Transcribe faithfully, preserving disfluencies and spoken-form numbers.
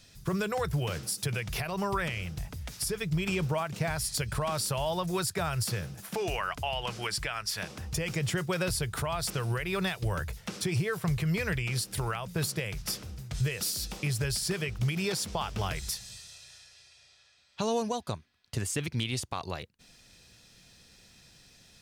From the Northwoods to the Kettle Moraine, Civic Media broadcasts across all of Wisconsin for all of Wisconsin. Take a trip with us across the radio network to hear from communities throughout the state. This is the Civic Media Spotlight. Hello and welcome to the Civic Media Spotlight.